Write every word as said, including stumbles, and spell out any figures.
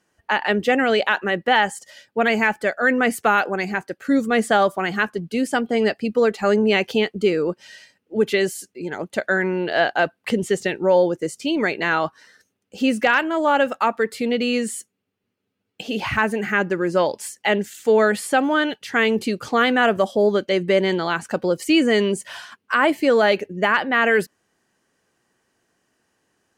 I'm generally at my best when I have to earn my spot, when I have to prove myself, when I have to do something that people are telling me I can't do, which is, you know, to earn a, a consistent role with this team right now. He's gotten a lot of opportunities. He hasn't had the results. And for someone trying to climb out of the hole that they've been in the last couple of seasons, I feel like that matters.